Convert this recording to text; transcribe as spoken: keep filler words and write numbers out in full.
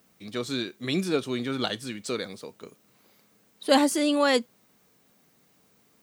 就是名字的雏形就是来自于这两首歌。所以它是因为